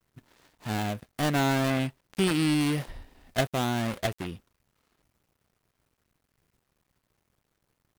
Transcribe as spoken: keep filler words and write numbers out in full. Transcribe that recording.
have N I P E F I S E.